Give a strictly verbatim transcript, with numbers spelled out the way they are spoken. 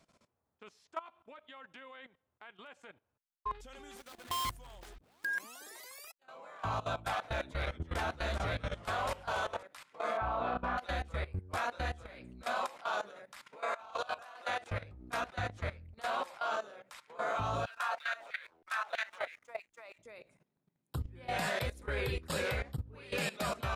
to stop what you're doing and listen. Turn the music up in the headphones. We're all about that drink, about that drink, no other. We're all about that drink, about that drink, no other. We're all about that drink, about that drink, no other. We're all about that drink, about that drink, drink, drink, drink. Yeah, it's pretty clear. We ain't got no